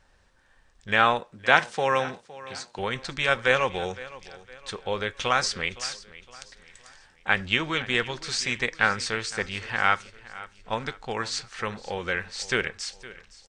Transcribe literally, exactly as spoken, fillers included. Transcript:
Now, that forum is going to be available to other classmates, and you will be able to see the answers that you have on the course from other students.